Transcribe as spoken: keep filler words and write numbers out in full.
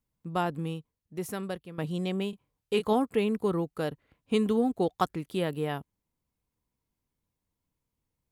بعد میں دسمبر کے مہینے میں ایک اور ٹرین کو روک کر ہندؤں کو قتل کیا گیا ۔